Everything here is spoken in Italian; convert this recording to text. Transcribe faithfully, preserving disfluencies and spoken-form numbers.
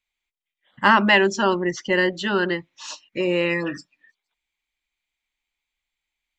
Ah, beh, non sono fresche, hai ragione. E